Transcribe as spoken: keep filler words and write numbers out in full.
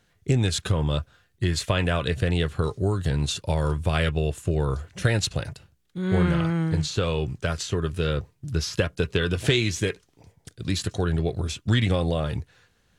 in this coma is find out if any of her organs are viable for transplant mm. or not. And so that's sort of the the step that they're, the phase that, at least according to what we're reading online,